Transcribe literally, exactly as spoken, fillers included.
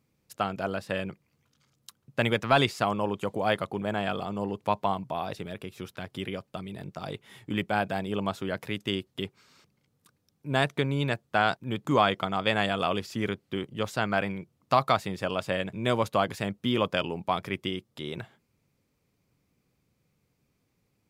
tällaiseen, että, niin kuin, että välissä on ollut joku aika, kun Venäjällä on ollut vapaampaa esimerkiksi just tämä kirjoittaminen tai ylipäätään ilmaisu ja kritiikki. Näetkö niin, että nykyaikana Venäjällä olisi siirrytty jossain määrin takaisin sellaiseen neuvostoaikaiseen piilotellumpaan kritiikkiin?